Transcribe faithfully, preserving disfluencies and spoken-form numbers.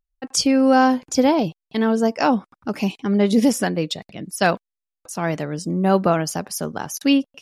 to uh, today. And I was like, oh, okay, I'm going to do the Sunday check-in. So sorry, there was no bonus episode last week.